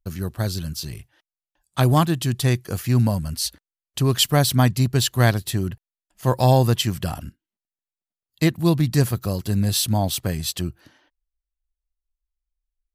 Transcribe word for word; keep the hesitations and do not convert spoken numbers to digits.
of your presidency, I wanted to take a few moments to express my deepest gratitude for all that you've done. It will be difficult in this small space to